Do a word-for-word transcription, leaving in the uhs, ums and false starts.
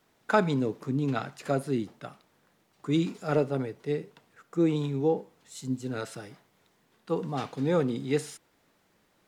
神の国が近づいた。悔い改めて福音を信じなさい。と、まあ、このようにイエス